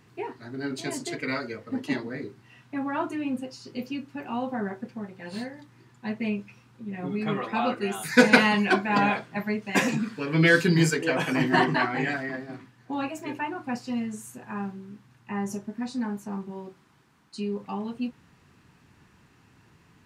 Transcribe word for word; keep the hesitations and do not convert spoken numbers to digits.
Yeah. I haven't had a chance yeah, to check it out yet, but I can't wait. Yeah, we're all doing such, if you put all of our repertoire together, I think, you know, we, we would probably span about yeah. everything. A lot of American music happening right now. Yeah, yeah, yeah. Well, I guess my final question is, um, as a percussion ensemble, do all of you